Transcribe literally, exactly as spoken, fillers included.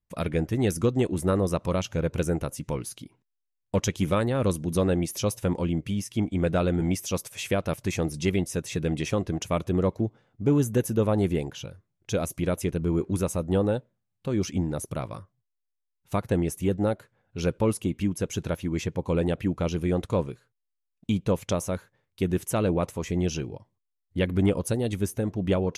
W Argentynie zgodnie uznano za porażkę reprezentacji Polski. Oczekiwania, rozbudzone mistrzostwem olimpijskim i medalem Mistrzostw Świata w tysiąc dziewięćset siedemdziesiątym czwartym roku, były zdecydowanie większe. Czy aspiracje te były uzasadnione? To już inna sprawa. Faktem jest jednak, że polskiej piłce przytrafiły się pokolenia piłkarzy wyjątkowych. I to w czasach, kiedy wcale łatwo się nie żyło. Jakby nie oceniać występu biało-czerwonych